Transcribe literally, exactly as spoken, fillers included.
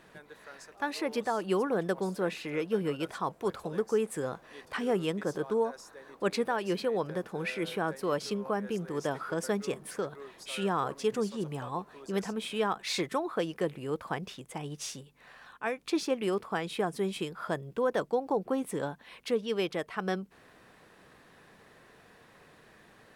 当涉及到邮轮的工作时，又有一套不同的规则，它要严格得多。我知道有些我们的同事需要做新冠病毒的核酸检测，需要接种疫苗，因为他们需要始终和一个旅游团体在一起。而这些旅游团需要遵循很多的公共规则，这意味着他们